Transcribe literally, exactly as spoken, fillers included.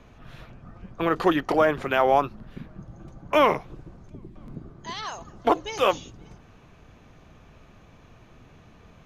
I'm gonna call you Glenn from now on. Ugh! Ow! What the?